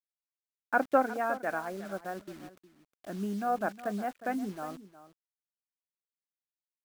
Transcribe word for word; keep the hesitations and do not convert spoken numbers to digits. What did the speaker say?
Ar doriad yr Ail Ryfel Byd, ymunodd â'r Llynges Frenhinol